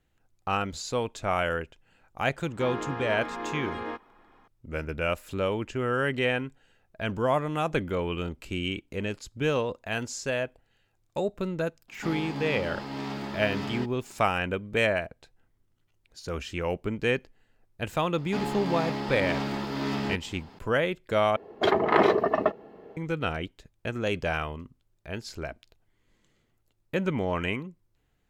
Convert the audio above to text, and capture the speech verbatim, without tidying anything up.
I'm so tired. I could go to bed too. Then the dove flew to her again and brought another golden key in its bill and said, "Open that tree there, and you will find a bed." So she opened it and found a beautiful white bed, and she prayed God in the night and lay down and slept. In the morning,